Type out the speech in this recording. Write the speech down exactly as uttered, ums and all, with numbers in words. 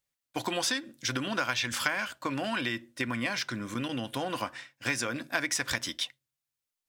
Pour commencer, je demande à Rachel Frère comment les témoignages que nous venons d'entendre résonnent avec sa pratique.